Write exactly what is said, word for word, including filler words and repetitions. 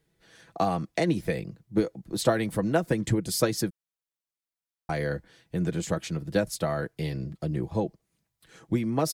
Um, anything, starting from nothing to a decisive fire in the destruction of the Death Star in A New Hope. We must